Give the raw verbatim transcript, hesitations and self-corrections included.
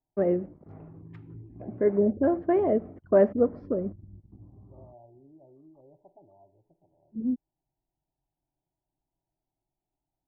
Mas a pergunta foi essa. Quais essas opções? Aí, aí, aí é sacanagem, é sacanagem.